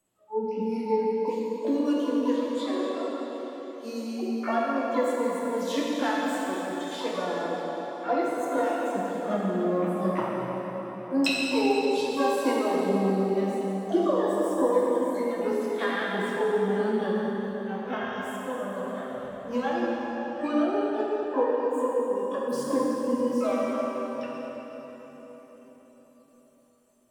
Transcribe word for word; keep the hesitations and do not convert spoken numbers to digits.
O que com tudo aquilo que a gente era. E olha aqui as coisinhas de casca que chegaram. Olha esses pratos aqui com a moça. Os peixes, as cenourinhas. Todas essas coisas assim adocicadas, formando a casca. E olha quanta coisa bonita. Os copinhos, olha.